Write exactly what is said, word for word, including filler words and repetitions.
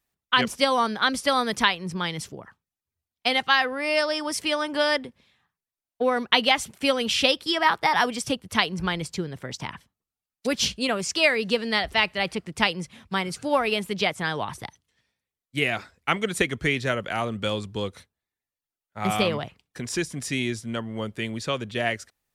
I'm yep. still on I'm still on the Titans minus four. And if I really was feeling good, or I guess feeling shaky about that, I would just take the Titans minus two in the first half. Which, you know, is scary given that fact that I took the Titans minus four against the Jets and I lost that. Yeah. I'm going to take a page out of Alan Bell's book. And um, stay away. Consistency is the number one thing. We saw the Jags